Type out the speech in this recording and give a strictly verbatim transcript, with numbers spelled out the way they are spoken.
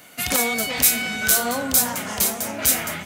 It's gonna be alright.